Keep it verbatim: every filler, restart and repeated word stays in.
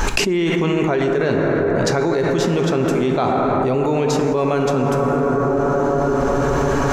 특히 군 관리들은 자국 에프 십육 전투기가 영공을 침범한 전투